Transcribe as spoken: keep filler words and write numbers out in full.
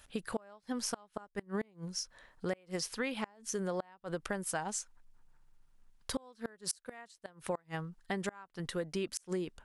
He coiled himself up in rings, laid his three heads in the lap of the princess, told her to scratch them for him, and dropped into a deep sleep.